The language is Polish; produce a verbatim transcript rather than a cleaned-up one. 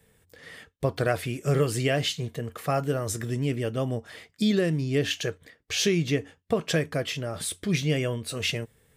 Potrafi rozjaśnić ten kwadrans, gdy nie wiadomo, ile mi jeszcze przyjdzie poczekać na spóźniającą się